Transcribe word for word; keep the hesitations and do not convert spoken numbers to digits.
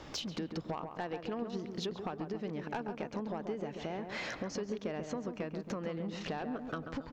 études de droit, avec l'envie, je crois, de devenir avocate en droit des affaires. On se dit qu'elle a sans aucun doute en elle une flamme, un pourquoi